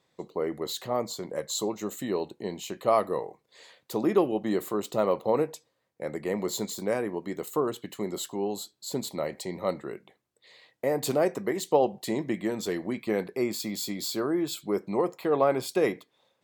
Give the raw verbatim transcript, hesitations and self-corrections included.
play Wisconsin at Soldier Field in Chicago. Toledo will be a first-time opponent, and the game with Cincinnati will be the first between the schools since nineteen hundred. And tonight, the baseball team begins a weekend A C C series with North Carolina State